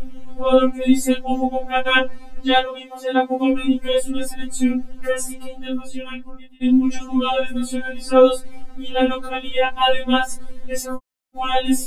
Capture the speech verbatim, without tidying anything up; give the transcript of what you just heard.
Todo lo que dice el Popo con Qatar, ya lo vimos en la Copa América, es una selección casi que internacional porque tiene muchos jugadores nacionalizados y la localidad además es Morales